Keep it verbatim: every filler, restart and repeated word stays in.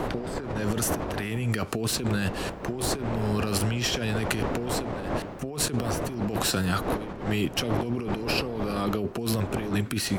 posebne vrste treninga, posebne, posebno razmišljanje, neke posebne, poseban stil boksanja koji mi čak dobro došao da ga upoznam prije olimpijskih